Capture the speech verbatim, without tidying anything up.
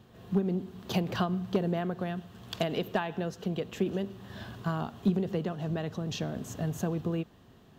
women can come get a mammogram, and if diagnosed can get treatment, uh, even if they don't have medical insurance. And so we believe